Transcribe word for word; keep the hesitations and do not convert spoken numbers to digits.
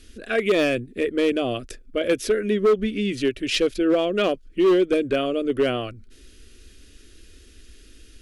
Again, it may not, but it certainly will be easier to shift around up here than down on the ground.